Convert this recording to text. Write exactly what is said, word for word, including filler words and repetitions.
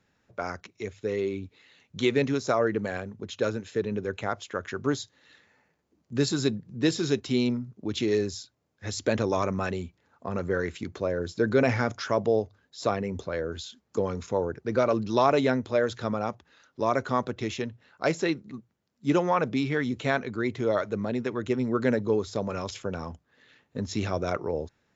back if they give into a salary demand, which doesn't fit into their cap structure. Bruce, this is a this is a team which is has spent a lot of money on a very few players. They're going to have trouble signing players going forward. They got a lot of young players coming up, a lot of competition. I say, you don't want to be here. You can't agree to our, the money that we're giving. We're going to go with someone else for now and see how that rolls.